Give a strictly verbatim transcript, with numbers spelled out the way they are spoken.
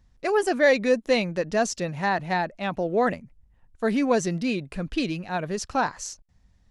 It was a very good thing that Dustin had had ample warning, for he was indeed competing out of his class.